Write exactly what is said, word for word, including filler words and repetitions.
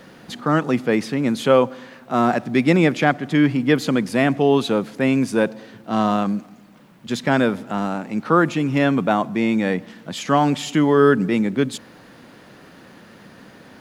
he's currently facing. And so uh, at the beginning of chapter two, he gives some examples of things that um, just kind of uh, encouraging him about being a, a strong steward and being a good steward.